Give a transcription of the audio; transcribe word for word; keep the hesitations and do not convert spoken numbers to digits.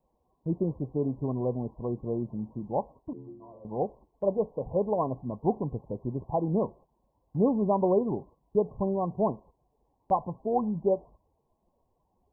He finished with thirty-two and eleven with three threes and two blocks, overall. But I guess the headliner from a Brooklyn perspective is Patty Mills. Mills was unbelievable. He had twenty-one points. But before you get